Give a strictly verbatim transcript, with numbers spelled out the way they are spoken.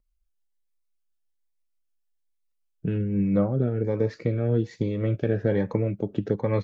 Mm, No, la verdad es que no, y sí me interesaría como un poquito conocer